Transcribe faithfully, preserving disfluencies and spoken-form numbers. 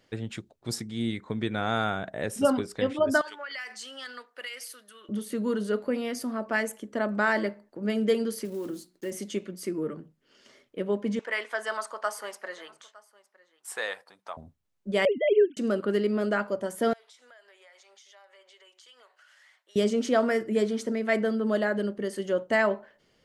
A gente conseguir combinar essas Vamos, coisas que a eu gente vou dar decidiu. uma olhadinha no preço do- dos seguros. Eu conheço um rapaz que trabalha vendendo seguros, desse tipo de seguro. Eu vou pedir para ele fazer umas cotações pra gente. Certo, então. E aí, daí eu te mando, quando ele mandar a cotação, eu te mando e a gente já vê direitinho. E a gente, é uma- e a gente também vai dando uma olhada no preço de hotel,